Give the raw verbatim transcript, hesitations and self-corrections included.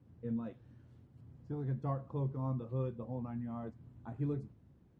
and like, see like a dark cloak on, the hood, the whole nine yards. Uh, he looks